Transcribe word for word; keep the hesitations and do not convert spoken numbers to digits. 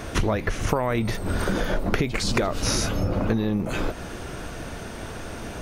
like fried pig guts and then